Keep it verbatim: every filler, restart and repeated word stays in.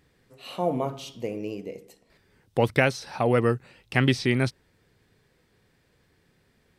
how much they need it. Podcasts, however, can be seen as